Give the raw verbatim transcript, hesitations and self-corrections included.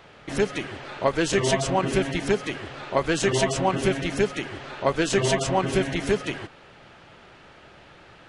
fifty or visit six one fifty fifty or visit six one fifty fifty or visit six one fifty fifty.